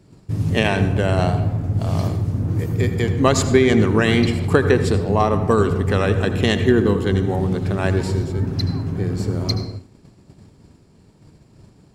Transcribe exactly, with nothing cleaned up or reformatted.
And uh, uh, it, it must be in the range of crickets and a lot of birds, because I, I can't hear those anymore when the tinnitus is, is uh,